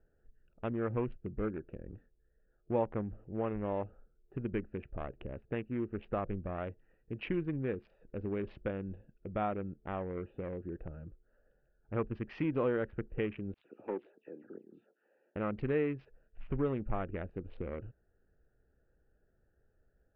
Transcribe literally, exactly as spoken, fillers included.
I'm your host, the Burger King. Welcome, one and all, to the Big Fish Podcast. Thank you for stopping by and choosing this as a way to spend about an hour or so of your time. I hope this exceeds all your expectations, hopes, and dreams. And on today's thrilling podcast episode,